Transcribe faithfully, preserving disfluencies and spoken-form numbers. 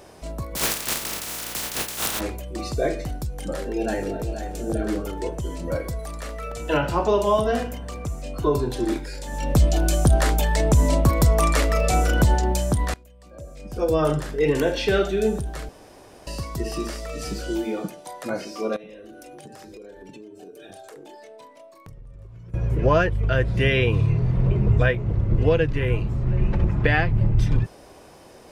like respect, right. and then I like, and I, and then I want to work with them. Right. And on top of all that, close in two weeks. So um, in a nutshell, dude, this is this is who we are. This is what I am. This is what I've been doing for the past four years. What a day! Like, what a day! Back to